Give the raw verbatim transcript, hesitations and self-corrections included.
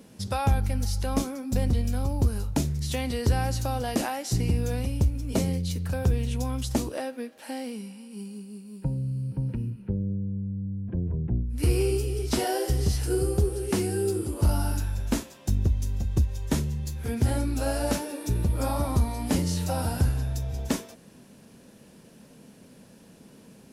Spark in the storm, bending no will. Strangers' eyes fall like icy rain, yet your courage warms through every pain. Be just who you are. Remember, wrong is far.